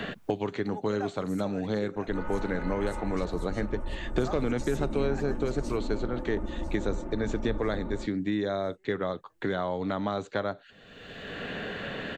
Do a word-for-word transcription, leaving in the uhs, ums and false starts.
o porque no puede gustarme una mujer, porque no puedo tener novia como las otras gente. Entonces cuando uno empieza todo ese, todo ese proceso en el que quizás en ese tiempo la gente si un día quebraba, creaba una máscara,